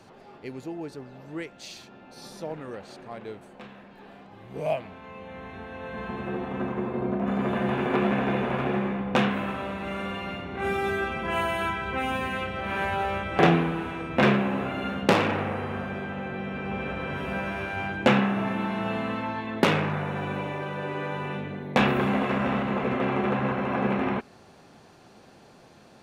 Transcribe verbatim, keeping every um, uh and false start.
it was always a rich, sonorous kind of wham.